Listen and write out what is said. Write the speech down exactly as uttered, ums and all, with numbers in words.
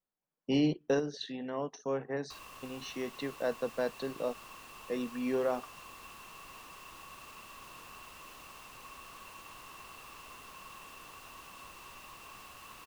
He is renowned for his initiative at the Battle of Albuera.